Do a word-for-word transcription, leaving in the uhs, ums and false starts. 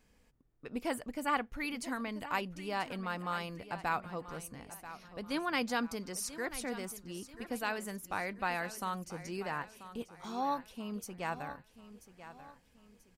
Because because I had a predetermined idea in my mind about hopelessness. But then when I jumped into scripture this week, because I was inspired by our song to do that, it all came together.